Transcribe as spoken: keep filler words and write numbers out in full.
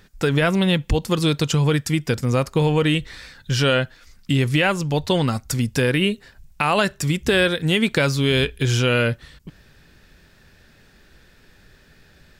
To viac menej potvrdzuje to, čo hovorí Twitter. Ten Zátko hovorí, že je viac botov na Twitteri, ale Twitter nevykazuje, že